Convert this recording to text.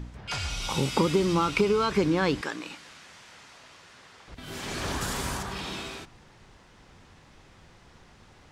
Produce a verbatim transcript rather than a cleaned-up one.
ここで負けるわけにはいかねえ。